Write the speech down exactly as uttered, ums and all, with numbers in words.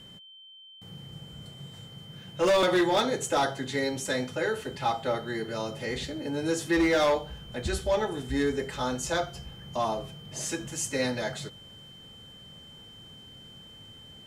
Hello everyone, it's Doctor James Saint Clair for Top Dog Rehabilitation, and in this video I just want to review the concept of sit to stand exercise.